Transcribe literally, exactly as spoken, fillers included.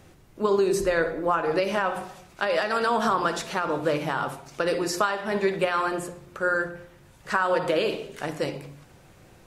will lose their water. They have, I, I don't know how much cattle they have, but it was five hundred gallons per cow a day, I think.